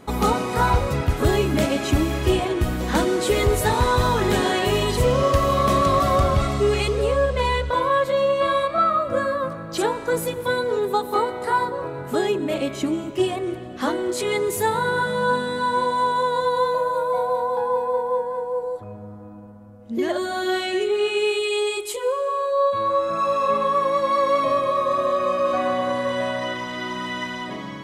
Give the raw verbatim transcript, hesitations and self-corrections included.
với mẹ trung kiên hằng truyền giáo lời Chúa. Nguyện như mẹ Maria mong ước cho con xin vâng và phó thác với mẹ trung kiên hằng truyền giáo lời